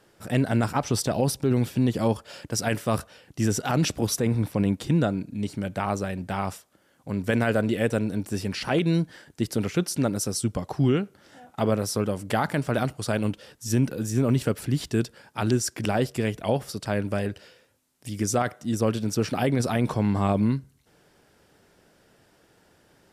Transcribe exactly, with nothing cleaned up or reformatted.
Nach Abschluss der Ausbildung finde ich auch, dass einfach dieses Anspruchsdenken von den Kindern nicht mehr da sein darf. Und wenn halt dann die Eltern sich entscheiden, dich zu unterstützen, dann ist das super cool. Aber das sollte auf gar keinen Fall der Anspruch sein. Und sie sind, sie sind auch nicht verpflichtet, alles gleichgerecht aufzuteilen, weil, wie gesagt, ihr solltet inzwischen eigenes Einkommen haben.